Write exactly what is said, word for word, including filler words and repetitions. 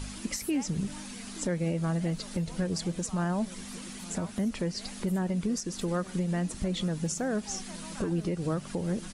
Excuse me, Sergei Ivanovich interposed with a smile. Self-interest did not induce us to work for the emancipation of the serfs, but we did work for it.